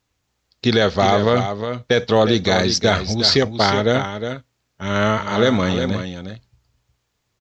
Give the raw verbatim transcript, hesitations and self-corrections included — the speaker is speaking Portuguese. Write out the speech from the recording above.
que levava, que levava petróleo e gás da Rússia, gás da Rússia para, para a Alemanha, Alemanha, né? né?